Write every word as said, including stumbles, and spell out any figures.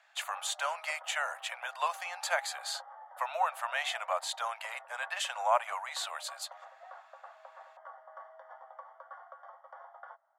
It's from Stonegate Church in Midlothian, Texas. For more information about Stonegate and additional audio resources,